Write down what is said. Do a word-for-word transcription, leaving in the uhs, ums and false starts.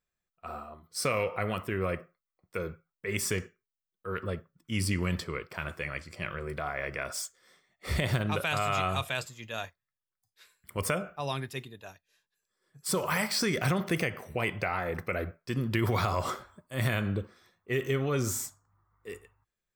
Um, so I went through like the basic or like ease you into it kind of thing. Like you can't really die, I guess. And how fast uh, did you, how fast did you die? What's that? How long did it take you to die? So I actually, I don't think I quite died, but I didn't do well. And it, it was, it,